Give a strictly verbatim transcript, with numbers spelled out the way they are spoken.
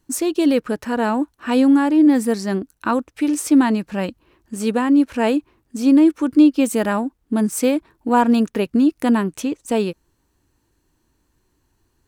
गंसे गेलेफोथाराव हायुङारि नोजोरजों आउटफील्ड सिमानिफ्राय जिबानिफ्राय जिनै फुटनि गेजेराव मोनसे वार्निं ट्रेकनि गोनांथि जायो।